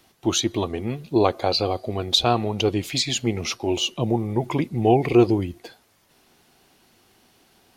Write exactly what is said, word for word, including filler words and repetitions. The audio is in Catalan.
Possiblement, la casa va començar amb uns edificis minúsculs amb un nucli molt reduït.